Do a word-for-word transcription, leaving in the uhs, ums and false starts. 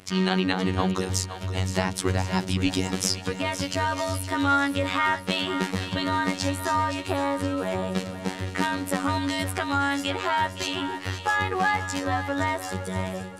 ninety-nine at HomeGoods, and that's where the happy begins. Forget your troubles, come on, get happy. We're gonna chase all your cares away. Come to HomeGoods, come on, get happy. Find what you love for less today.